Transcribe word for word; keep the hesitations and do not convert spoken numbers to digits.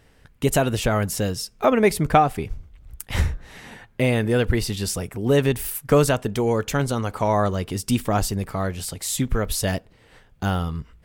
gets out of the shower and says, I'm going to make some coffee. And the other priest is just like livid, goes out the door, turns on the car, like is defrosting the car, just like super upset. Um,